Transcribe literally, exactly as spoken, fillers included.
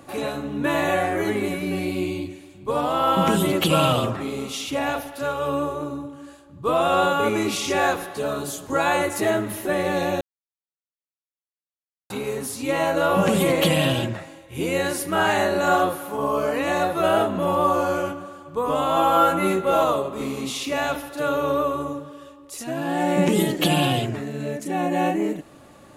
Bobby Shafto, Bobby Shafto's bright and fair. His yellow hair, here's my love forevermore. Bonnie Bobby Shafto, time.